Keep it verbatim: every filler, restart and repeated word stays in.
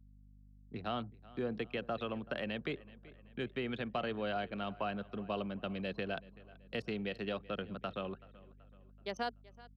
Ihan työntekijätasolla, mutta enempi nyt viimeisen parin vuoden aikana on painottunut valmentaminen siellä esimies- ja johtoryhmätasolla. Ja sä oot